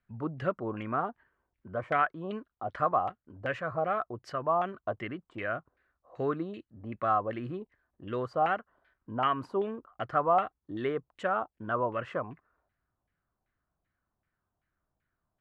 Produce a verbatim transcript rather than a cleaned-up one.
बुद्धपूर्णिमा, दशाईन् अथवा दशहरा उत्सवान् अतिरिच्य होली, दीपावलिः, लोसार्, नामसूङ्ग् अथवा लेप्चा नववर्षम्,